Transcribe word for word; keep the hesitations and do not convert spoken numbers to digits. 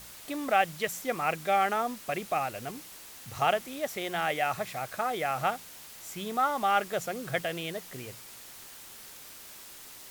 किं राज्यस्य मार्गाणां परिपालनं भारतीयसेनायाः शाखायाः सीमामार्गसङ्घटनेन क्रियते।